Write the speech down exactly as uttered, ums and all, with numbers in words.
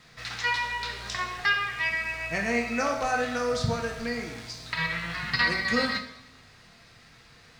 And ain't nobody knows what it means, including